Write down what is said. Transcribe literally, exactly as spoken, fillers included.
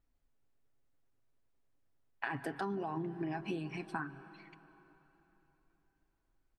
อาจจะต้องร้องเนื้อเพลงให้ฟัง